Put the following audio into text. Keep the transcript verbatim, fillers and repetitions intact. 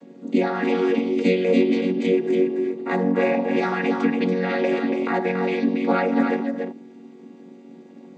யானை கீழே அந்த யானைக்கு பின்னாலே அதனை பாய்ந்தது.